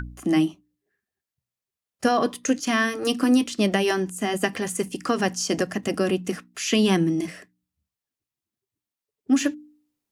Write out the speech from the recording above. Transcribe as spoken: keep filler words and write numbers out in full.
To odczucia niekoniecznie dające zaklasyfikować się do kategorii tych przyjemnych. Muszę